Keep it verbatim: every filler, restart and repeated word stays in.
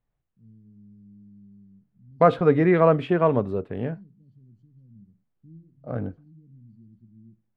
Başka da geriye kalan bir şey kalmadı zaten ya. Aynen.